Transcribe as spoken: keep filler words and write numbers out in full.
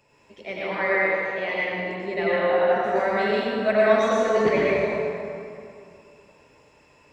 and art and, you know, uh, performing, but I'm also really grateful